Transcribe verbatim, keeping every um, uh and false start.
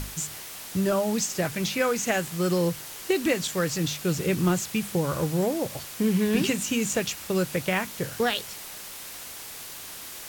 knows stuff, and she always has little tidbits for us, and she goes, it must be for a role, mm-hmm. because he's such a prolific actor. Right.